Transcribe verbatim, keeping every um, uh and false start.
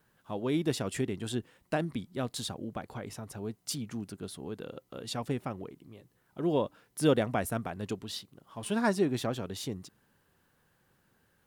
好，唯一的小缺点就是单笔要至少五百块以上才会计入这个所谓的呃消费范围里面。啊、如果只有两百、三百那就不行了。好，所以它还是有一个小小的陷阱。